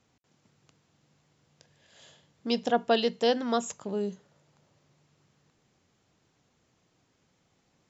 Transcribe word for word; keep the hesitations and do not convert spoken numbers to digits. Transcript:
метрополитен москвы